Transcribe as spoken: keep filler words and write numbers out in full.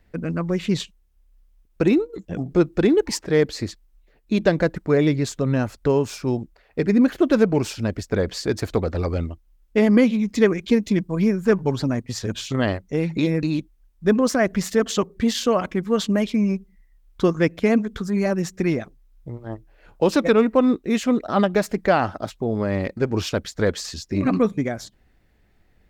να βοηθήσουν. Πριν, πριν επιστρέψεις, ήταν κάτι που έλεγες στον εαυτό σου, επειδή μέχρι τότε δεν μπορούσες να επιστρέψεις, έτσι αυτό καταλαβαίνω. Ε, μέχρι εκείνη την εποχή δεν μπορούσα να επιστρέψω. Ναι. Ε, ε, δεν μπορούσα να επιστρέψω πίσω ακριβώς μέχρι το Δεκέμβρη του δύο χιλιάδες τρία. Ναι. Όσο ε, καιρό λοιπόν ήσουν αναγκαστικά, ας πούμε, δεν μπορούσες να επιστρέψεις. Στην... Να προσφυγάς.